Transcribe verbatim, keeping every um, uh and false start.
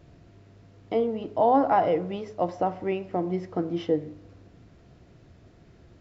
and we all are at risk of suffering from this condition